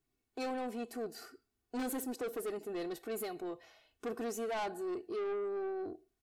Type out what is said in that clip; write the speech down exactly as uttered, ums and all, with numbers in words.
eu não vi tudo. Não sei se me estou a fazer entender, mas, por exemplo, por curiosidade, eu